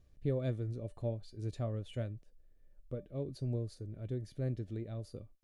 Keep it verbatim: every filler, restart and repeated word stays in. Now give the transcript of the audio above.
P O Evans, of course, is a tower of strength, but Oates and Wilson are doing splendidly also.